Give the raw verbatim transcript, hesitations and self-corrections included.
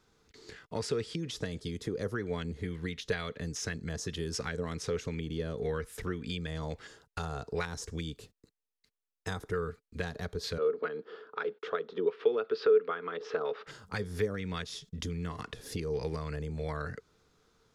Also, a huge thank you to everyone who reached out and sent messages either on social media or through email uh, last week after that episode when I tried to do a full episode by myself. I very much do not feel alone anymore.